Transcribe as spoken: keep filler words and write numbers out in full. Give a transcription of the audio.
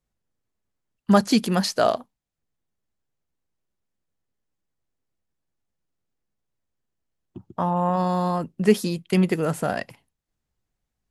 街行きました。あー、ぜひ行ってみてください。